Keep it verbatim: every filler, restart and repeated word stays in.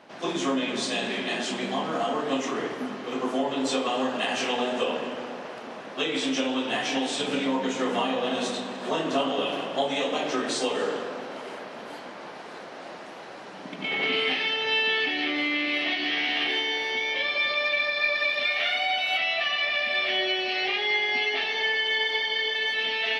Please remain standing as we honor our country with the performance of our national anthem. Ladies and gentlemen, National Symphony Orchestra violinist Glenn Donellan on the electric slugger.